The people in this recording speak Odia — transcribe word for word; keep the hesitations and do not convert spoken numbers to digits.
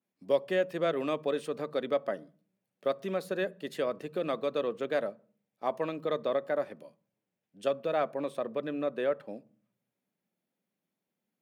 ବକେୟା ଥିବା ଋଣ ପରିଶୋଧ କରିବା ପାଇଁ ପ୍ରତି ମାସରେ କିଛି ଅଧିକ ନଗଦ ରୋଜଗାର ଆପଣଙ୍କର ଦରକାର ହେବ, ଯଦ୍ୱାରା ଆପଣ ସର୍ବନିମ୍ନ ଦେୟଠୁଁ